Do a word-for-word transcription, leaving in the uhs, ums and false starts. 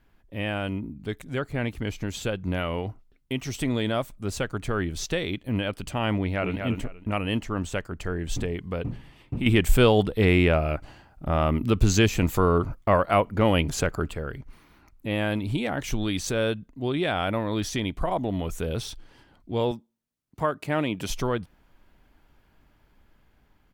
and the, their county commissioners said no. Interestingly enough, the Secretary of State, and at the time we had, we an, had inter, an not an interim Secretary of State, but he had filled a uh, um, the position for our outgoing secretary. And he actually said, well, yeah, I don't really see any problem with this. Well, Park County destroyed